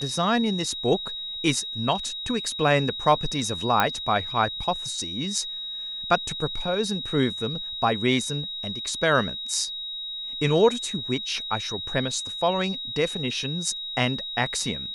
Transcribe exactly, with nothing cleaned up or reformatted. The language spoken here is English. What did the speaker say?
design in this book is not to explain the properties of light by hypotheses, but to propose and prove them by reason and experiments, in order to which I shall premise the following definitions and axioms.